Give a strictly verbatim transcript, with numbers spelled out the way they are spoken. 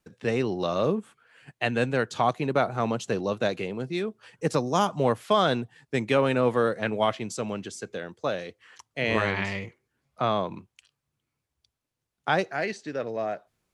they love, and then they're talking about how much they love that game with you, it's a lot more fun than going over and watching someone just sit there and play. And right. um, I I used to do that a lot.